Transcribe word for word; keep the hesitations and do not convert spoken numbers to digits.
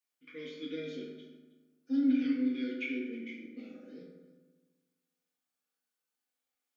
across the desert, and how their children shall marry.